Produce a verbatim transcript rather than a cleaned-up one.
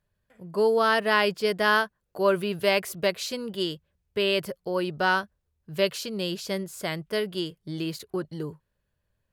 ꯒꯣꯋꯥ ꯔꯥꯖ꯭ꯌꯗ ꯀꯣꯔꯕꯤꯚꯦꯛꯁ ꯚꯦꯛꯁꯤꯟꯒꯤ ꯄꯦꯗ ꯑꯣꯏꯕ ꯚꯦꯛꯁꯤꯅꯦꯁꯟ ꯁꯦꯟꯇꯔꯒꯤ ꯂꯤꯁꯠ ꯎꯠꯂꯨ꯫